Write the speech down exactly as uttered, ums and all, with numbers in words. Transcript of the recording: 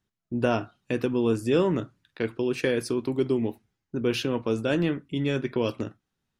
Да, это было сделано, как получается у тугодумов, с большим опозданием и неадекватно.